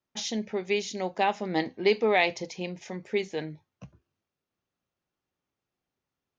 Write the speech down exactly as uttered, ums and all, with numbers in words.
The Russian Provisional Government liberated him from prison.